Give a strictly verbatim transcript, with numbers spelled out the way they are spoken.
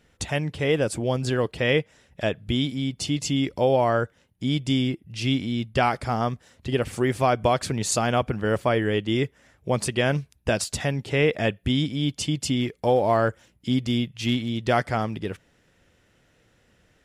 ten K, that's ten K, at B E T T O R E D G E dot com to get a free five bucks when you sign up and verify your A D. Once again, that's ten K at B E T T O R E D G E dot com to get a